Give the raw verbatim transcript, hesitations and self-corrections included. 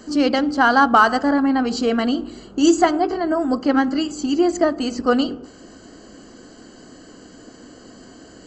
చేయడం చాలా బాధాకరమైన విషయమని, ఈ సంఘటనను ముఖ్యమంత్రి సీరియస్గా తీసుకొని